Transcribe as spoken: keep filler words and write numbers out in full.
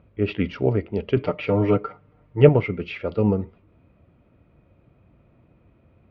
Jeśli człowiek nie czyta książek, nie może być świadomym